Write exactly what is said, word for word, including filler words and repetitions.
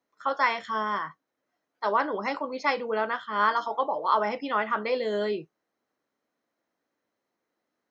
เข้าใจค่ะแต่ว่าหนูให้คุณวิชัยดูแล้วนะคะแล้วเขาก็บอกว่าเอาไว้ให้พี่น้อยทำได้เลย